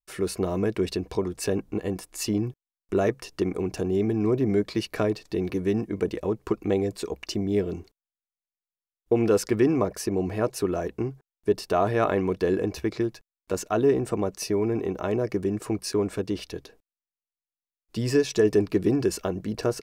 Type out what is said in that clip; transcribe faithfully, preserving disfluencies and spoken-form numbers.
Einflussnahme durch den Produzenten entziehen, bleibt dem Unternehmen nur die Möglichkeit, den Gewinn über die Outputmenge zu optimieren. Um das Gewinnmaximum herzuleiten, wird daher ein Modell entwickelt, das alle Informationen in einer Gewinnfunktion verdichtet. Diese stellt den Gewinn des Anbieters